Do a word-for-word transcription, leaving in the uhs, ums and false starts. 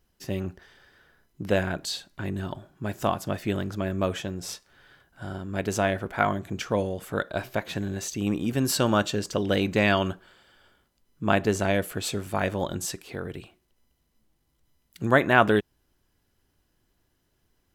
thing that I know, my thoughts, my feelings, my emotions, uh, my desire for power and control, for affection and esteem, even so much as to lay down my desire for survival and security. And right now, there's